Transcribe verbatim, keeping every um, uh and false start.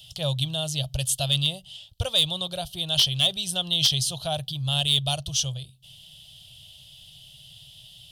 gymnázia predstavenie prvej monografie našej najvýznamnejšej sochárky Márie Bartušovej.